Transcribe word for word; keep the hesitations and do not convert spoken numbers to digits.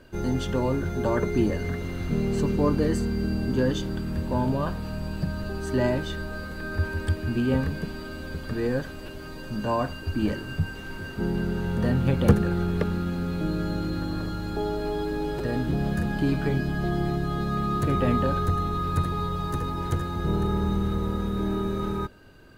install.pl. So for this, just comma slash vmware.pl, then hit enter, then keep hit, hit enter.